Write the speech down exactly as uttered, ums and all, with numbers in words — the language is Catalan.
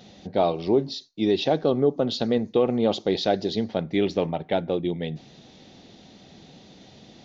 Tancar els ulls i deixar que el meu pensament torni als paisatges infantils del mercat del diumenge.